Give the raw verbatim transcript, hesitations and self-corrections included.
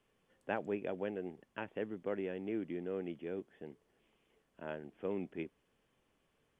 that week I went and asked everybody I knew, do you know any jokes? And and phoned people.